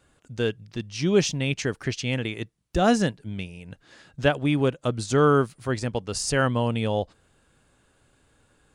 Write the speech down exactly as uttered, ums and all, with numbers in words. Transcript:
the the Jewish nature of Christianity, it doesn't mean that we would observe, for example, the ceremonial